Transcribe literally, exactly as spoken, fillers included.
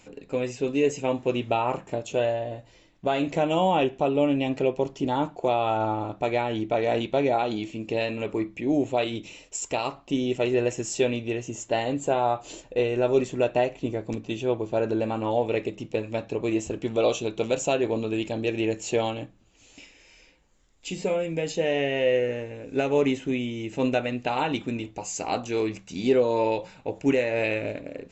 come si suol dire, si fa un po' di barca, cioè vai in canoa e il pallone neanche lo porti in acqua, pagai, pagai, pagai finché non ne puoi più, fai scatti, fai delle sessioni di resistenza, eh, lavori sulla tecnica, come ti dicevo, puoi fare delle manovre che ti permettono poi di essere più veloce del tuo avversario quando devi cambiare direzione. Ci sono invece lavori sui fondamentali, quindi il passaggio, il tiro, oppure